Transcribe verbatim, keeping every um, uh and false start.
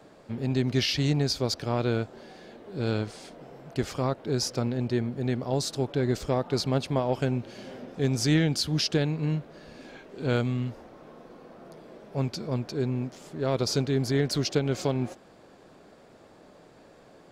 In dem Geschehnis, was gerade äh, gefragt ist, dann in dem, in dem Ausdruck, der gefragt ist, manchmal auch in, in Seelenzuständen. Ähm, und, und in, ja, das sind eben Seelenzustände von